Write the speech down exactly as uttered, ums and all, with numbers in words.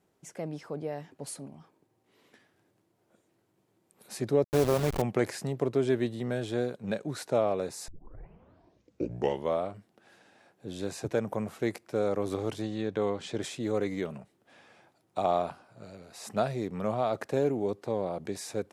Blízkém východě posunula? Situace je velmi komplexní, protože vidíme, že neustále se obava, že se ten konflikt rozhoří do širšího regionu. A snahy mnoha aktérů o to, aby se